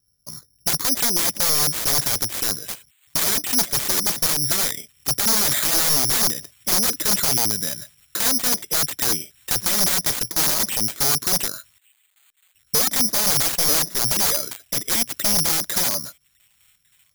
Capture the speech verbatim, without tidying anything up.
The country work-wide cell-type service. The options for service might vary, depending on how long you've owned it and what country you live in. Contact H P to find out the support options for your printer. You can find additional helpful videos at H P dot com.